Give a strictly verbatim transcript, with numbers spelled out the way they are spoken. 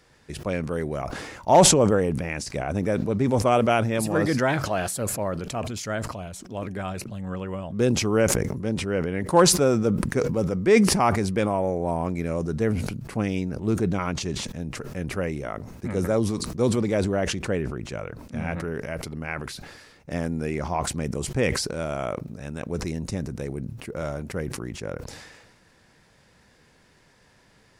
He's playing very well. Also a very advanced guy. I think that what people thought about him it's was... It's a very good draft class so far, the top of this draft class. A lot of guys playing really well. Been terrific. Been terrific. And, of course, the the but the big talk has been all along, you know, the difference between Luka Doncic and and Trae Young. Because mm-hmm. those, those were the guys who were actually traded for each other mm-hmm. after after the Mavericks and the Hawks made those picks, uh, and that with the intent that they would uh, trade for each other.